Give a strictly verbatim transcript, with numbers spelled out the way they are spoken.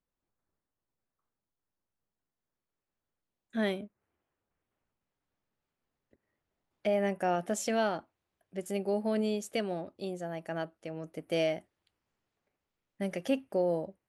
はい。えーなんか私は別に合法にしてもいいんじゃないかなって思ってて、なんか結構